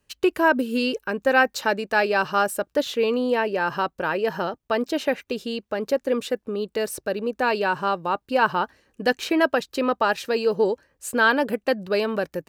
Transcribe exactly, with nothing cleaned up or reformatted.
शिटिकाभिः अन्तराच्छादितायाः सप्तश्रेणीयायाः प्रायः पञ्चषष्टिः पञ्चत्रिंशत् मीटर्स् परिमितायाः वाप्याः दक्षिण पश्चिमपार्श्वयोः स्नानघट्टद्वयं वर्तते।